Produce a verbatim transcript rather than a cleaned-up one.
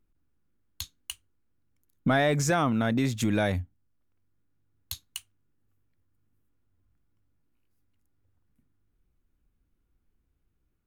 My exam na this July.